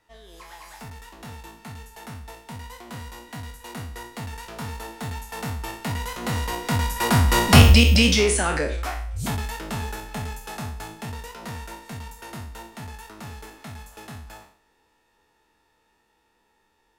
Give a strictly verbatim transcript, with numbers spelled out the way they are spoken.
D J Sagar.